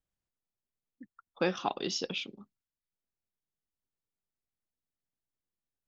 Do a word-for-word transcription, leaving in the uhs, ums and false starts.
会好一些，是吗？